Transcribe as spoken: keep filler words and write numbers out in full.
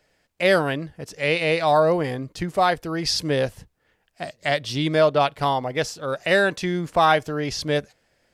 Aaron, it's A A R O N, two five three Smith at, at gmail dot com. I guess, or Aaron two five three Smith